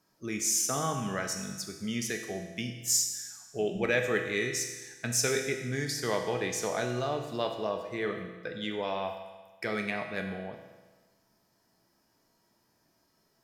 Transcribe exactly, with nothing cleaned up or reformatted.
least some resonance with music or beats or whatever it is. And so it, it moves through our body. So I love, love, love hearing that you are going out there more,